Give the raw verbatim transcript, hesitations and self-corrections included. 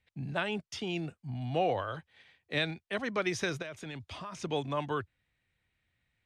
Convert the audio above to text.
nineteen more. And everybody says that's an impossible number.